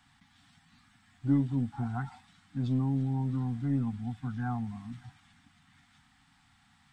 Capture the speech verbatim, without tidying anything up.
Google Pack is no longer available for download.